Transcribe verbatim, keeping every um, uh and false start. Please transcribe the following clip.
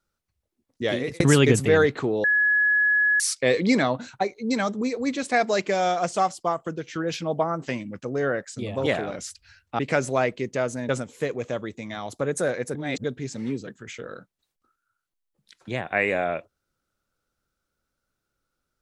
Yeah, it's, it's really good. It's theme. Very cool. Uh, you know, I you know we we just have like a, a soft spot for the traditional Bond theme with the lyrics and yeah. the vocalist yeah. uh, because like it doesn't doesn't fit with everything else. But it's a it's a nice good piece of music for sure. Yeah, I. uh